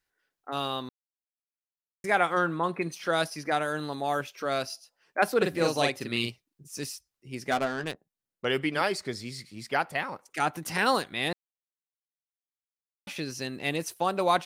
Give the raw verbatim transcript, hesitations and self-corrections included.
Um, he's got to earn Monken's trust. He's got to earn Lamar's trust. That's what it feels like to me. It's just he's got to earn it. But it'd be nice because he's he's got talent. Got the talent, man. And and it's fun to watch